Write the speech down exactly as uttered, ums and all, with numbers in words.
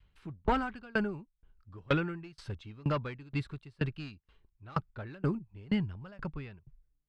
Football ఆటగాళ్లను గుహల నుండి సజీవంగా బయటకు తీసుకొచ్చేసరికి నా కళ్ళను నేనే నమ్మలేకపోయాను.